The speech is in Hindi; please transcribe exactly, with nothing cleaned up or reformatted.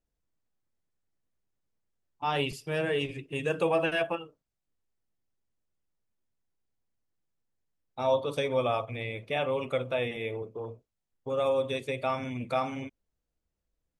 हाँ इसमें इध- इधर तो पता है अपन। हाँ वो तो सही बोला आपने, क्या रोल करता है वो तो, पूरा वो जैसे काम काम